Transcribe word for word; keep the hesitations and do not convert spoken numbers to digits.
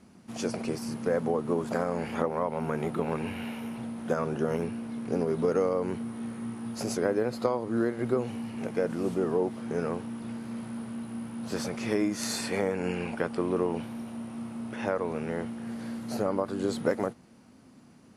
Just in case this bad boy goes down, I don't want all my money going down the drain. Anyway, but um, since I got that installed, we ready to go. I got a little bit of rope, you know, just in case, and got the little paddle in there. So I'm about to just back my